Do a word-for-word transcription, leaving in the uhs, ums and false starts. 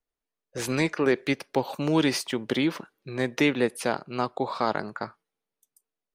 Зникли під похмурістю брів, не дивляться на кухаренка.